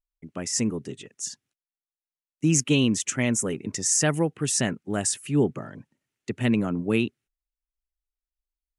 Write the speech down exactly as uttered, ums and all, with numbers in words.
by single digits. These gains translate into several percent less fuel burn, depending on weight,